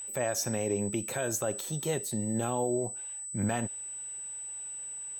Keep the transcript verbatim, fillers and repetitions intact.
fascinating because like he gets no mental